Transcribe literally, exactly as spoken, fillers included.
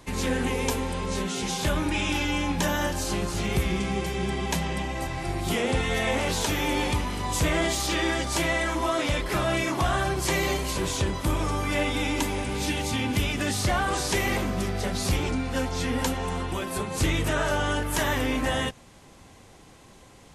这里就是生命的奇迹，也许全世界我也可以忘记，只是不愿意失去你的消息。你掌心的痣，我总记得在那。